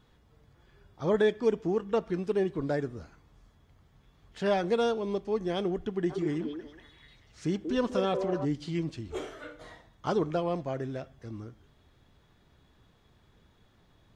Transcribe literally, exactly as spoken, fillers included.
അവരുടെയൊക്കെ ഒരു പൂർണ്ണ പിന്തുണ എനിക്കുണ്ടായിരുന്നതാണ്. പക്ഷേ അങ്ങനെ വന്നപ്പോൾ ഞാൻ വോട്ട് പിടിക്കുകയും സി പി എം സ്ഥാനാർത്ഥിയോടെ ജയിക്കുകയും ചെയ്യും. അതുണ്ടാവാൻ പാടില്ല എന്ന്